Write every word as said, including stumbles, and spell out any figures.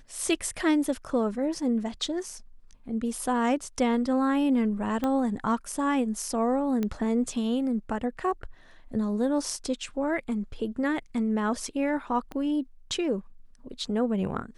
six kinds of clovers and vetches, and besides dandelion and rattle and oxeye and sorrel and plantain and buttercup, and a little stitchwort and pignut and mouse ear hawkweed too, which nobody wants.